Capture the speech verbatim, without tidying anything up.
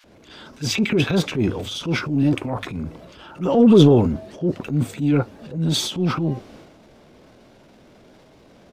The seeker's history of social networking and always on hope and fear in the social